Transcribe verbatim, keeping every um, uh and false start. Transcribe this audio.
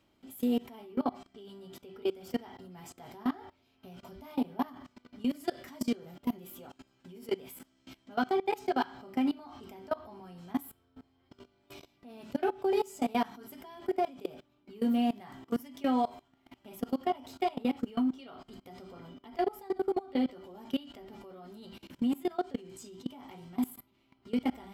正解を言いに来てくれた人がいましたが、えー、答えは柚子果汁だったんですよ。柚子です。まあ、分かった人は他にもいたと思います。えー、トロッコ列車や保津川下りで有名な保津峡、えー、そこから北へ約よんキロ行ったところに、愛宕山のふもとへと分け入ったところに水尾という地域があります。豊かな